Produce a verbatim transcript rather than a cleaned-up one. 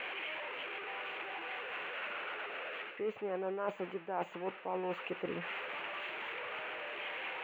Песня Ананас Адидас. Вот полоски три.